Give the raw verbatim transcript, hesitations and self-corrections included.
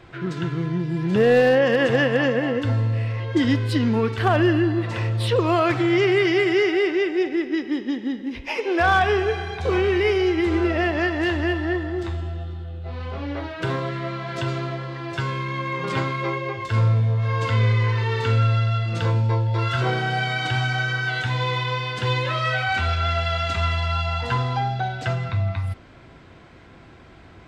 내 잊지 못할 추억이 날 울리네.